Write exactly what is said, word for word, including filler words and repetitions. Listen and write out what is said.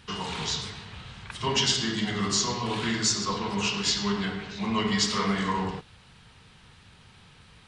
вопросов, в том числе и миграционного кризиса, затронувшего сегодня многие страны Европы.